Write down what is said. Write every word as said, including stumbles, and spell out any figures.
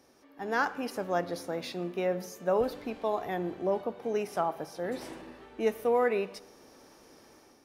And that piece of legislation gives those people and local police officers the authority to